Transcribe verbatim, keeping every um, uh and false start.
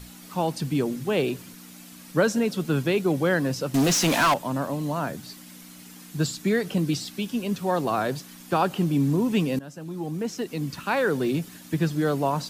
call to be awake resonates with the vague awareness of missing out on our own lives. The Spirit can be speaking into our lives, God can be moving in us, and we will miss it entirely because we are lost